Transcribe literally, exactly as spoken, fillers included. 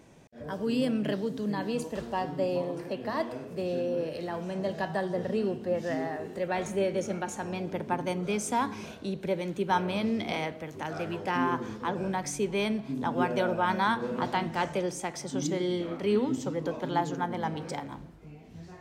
Avui hem rebut un avís per part del C E C A T de l'augment del cabal del riu per eh, treballs de desembassament per part d'Endesa i preventivament, eh, per tal d'evitar algun accident, la Guàrdia Urbana ha tancat els accessos del riu, sobretot per la zona de la Mitjana.